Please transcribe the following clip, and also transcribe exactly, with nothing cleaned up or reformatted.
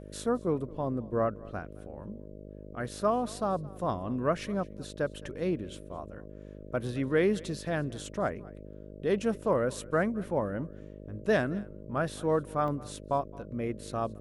Circled upon the broad platform, I saw Sab Fan rushing up the steps to aid his father, but as he raised his hand to strike, Dejah Thoris sprang before him, and then my sword found the spot that made Sab